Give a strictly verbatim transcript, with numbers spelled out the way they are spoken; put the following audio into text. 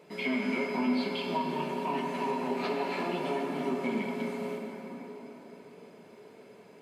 Canada one six one one five cargo for further